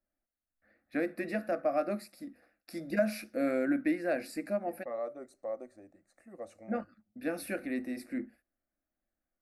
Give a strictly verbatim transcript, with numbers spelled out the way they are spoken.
J'ai envie de te dire, t'as Paradoxe qui, qui gâche euh, le paysage. C'est comme en Et fait. Paradoxe, Paradoxe a été exclu, Non, rassure-moi. bien sûr qu'il a été exclu.